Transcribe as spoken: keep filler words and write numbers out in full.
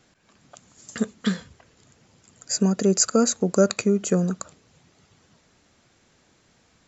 смотреть сказку гадкий утенок